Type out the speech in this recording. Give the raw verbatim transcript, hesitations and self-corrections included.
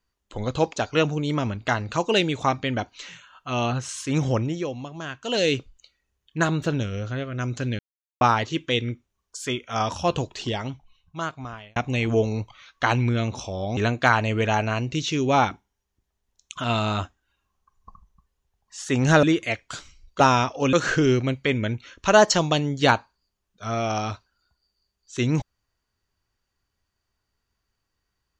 ผลกระทบจากเรื่องพวกนี้มาเหมือนกันเขาก็เลยมีความเป็นแบบเอ่อสิงหนนิยมมากๆก็เลยนำเสนอเขาเรียกว่านำเสนอบายที่เป็นเอ่อข้อถกเถียงมากมายครับในวงการเมืองของศรีลังกาในเวลานั้นที่ชื่อว่าเอ่อสิงหลีแอกกาโอก็คือมันเป็นเหมือนพระราชบัญญัติเอ่อสิง